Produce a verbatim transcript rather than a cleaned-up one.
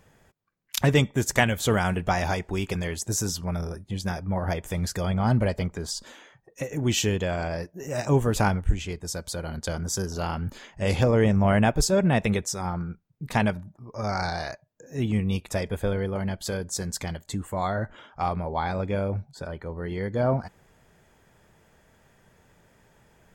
I think it's kind of surrounded by a hype week, and there's this is one of the there's not more hype things going on, but I think this we should uh, over time appreciate this episode on its own. This is um, a Hillary and Lauren episode, and I think it's um, kind of uh, a unique type of Hillary Lauren episode since kind of Too Far um, a while ago, so like over a year ago.